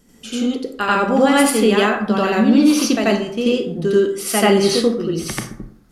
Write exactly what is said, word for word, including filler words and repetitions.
études à Boracéia dans la municipalité de Salesópolis.